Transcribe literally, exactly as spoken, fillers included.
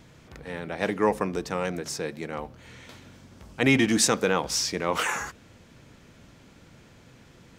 And I had a girlfriend at the time that said, you know, I need to do something else, you know.